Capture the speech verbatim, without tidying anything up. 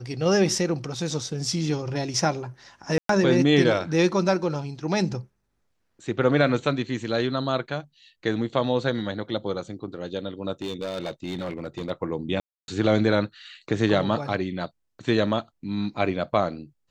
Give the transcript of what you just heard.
que no debe ser un proceso sencillo realizarla. Además, Pues debe, te- mira, debe contar con los instrumentos. sí, pero mira, no es tan difícil. Hay una marca que es muy famosa y me imagino que la podrás encontrar allá en alguna tienda latina o alguna tienda colombiana. No sé si la venderán, que se ¿Cómo llama cuál? harina, se llama mm, harina pan.